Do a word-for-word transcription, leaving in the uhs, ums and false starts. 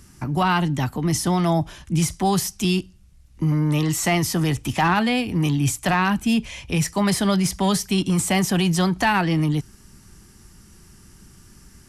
Guarda come sono disposti nel senso verticale, negli strati, e come sono disposti in senso orizzontale nelle